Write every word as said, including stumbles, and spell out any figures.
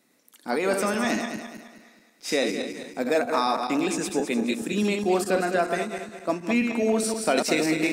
आ गई बात समझ में? चलिए, अगर आप इंग्लिश स्पोकन के फ्री में कोर्स करना चाहते हैं, कंप्लीट कोर्स साढ़े छः घंटे